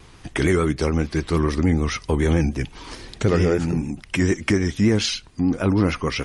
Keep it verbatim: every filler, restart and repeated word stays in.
que leo habitualmente todos los domingos, obviamente, eh, que, que decías algunas cosas.